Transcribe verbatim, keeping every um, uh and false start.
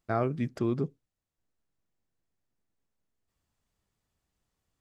final de tudo.